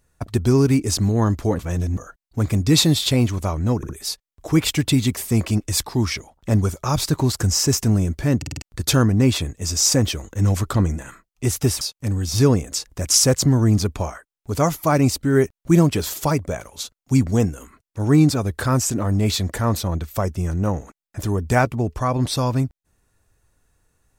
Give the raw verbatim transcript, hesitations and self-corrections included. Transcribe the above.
Adaptability is more important than ever. When conditions change without notice, quick strategic thinking is crucial. And with obstacles consistently impending, determination is essential in overcoming them. It's this and resilience that sets Marines apart. With our fighting spirit, we don't just fight battles, we win them. Marines are the constant our nation counts on to fight the unknown. And through adaptable problem solving,